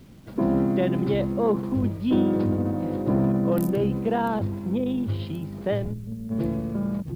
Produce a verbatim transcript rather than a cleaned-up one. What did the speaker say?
Den mě ochudí o nejkrásnější sen.